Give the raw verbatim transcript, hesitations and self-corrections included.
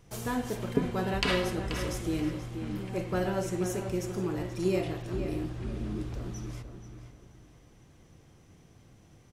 Porque el cuadrado es lo que sostiene. El cuadrado se dice que es como la tierra también.